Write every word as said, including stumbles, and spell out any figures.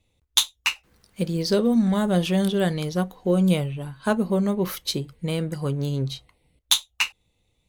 Erizooba omu mwabazyo enjura neeza kuhonyerera habeho n'obufuki n'embeho nyingi.